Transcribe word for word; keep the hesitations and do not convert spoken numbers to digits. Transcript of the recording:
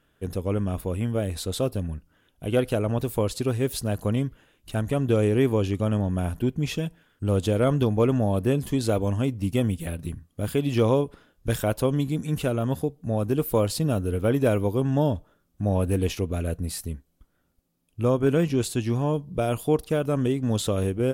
انتقال مفاهیم و احساساتمون. اگر کلمات فارسی رو حفظ نکنیم کم کم دایره واژگان ما محدود میشه، لاجرم دنبال معادل توی زبانهای دیگه میگردیم و خیلی جاها به خطا میگیم این کلمه خب معادل فارسی نداره، ولی در واقع ما معادلش رو بلد نیستیم. لابلای جستجوها برخورد کردم به یک مصاحبه